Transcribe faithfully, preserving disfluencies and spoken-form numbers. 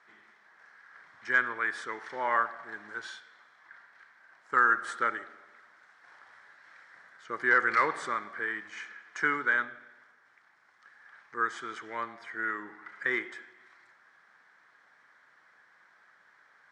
generally so far in this third study. So if you have your notes on page two then, verses one through eight.